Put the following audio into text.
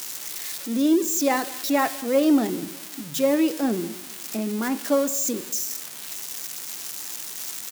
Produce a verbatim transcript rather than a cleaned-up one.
Lim Siak Kiat Raymond, Jerry Ng, and Michael Seets.